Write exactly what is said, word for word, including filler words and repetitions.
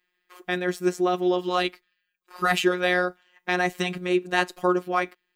And there's this level of, like, pressure there. And I think maybe that's part of why